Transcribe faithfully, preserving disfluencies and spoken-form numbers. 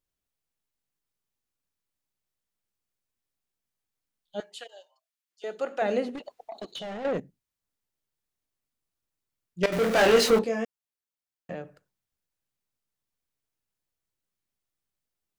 अच्छा, जयपुर पैलेस भी तो बहुत अच्छा है। जयपुर पैलेस हो क्या है आप?